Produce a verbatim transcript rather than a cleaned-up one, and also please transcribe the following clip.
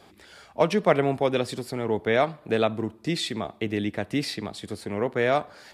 Oggi parliamo un po' della situazione europea, della bruttissima e delicatissima situazione europea